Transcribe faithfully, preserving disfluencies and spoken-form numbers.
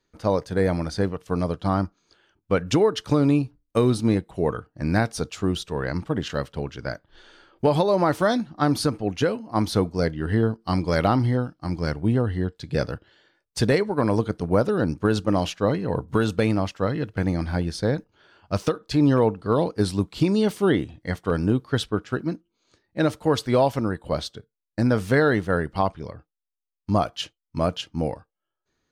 tell it today. I'm going to save it for another time. But George Clooney owes me a quarter, and that's a true story. I'm pretty sure I've told you that. Well, hello, my friend. I'm Simple Joe. I'm so glad you're here. I'm glad I'm here. I'm glad we are here together. Today, we're going to look at the weather in Brisbane, Australia, or Brisbane, Australia, depending on how you say it. A thirteen-year-old girl is leukemia-free after a new CRISPR treatment. And, of course, the often requested and the very, very popular, much, much more.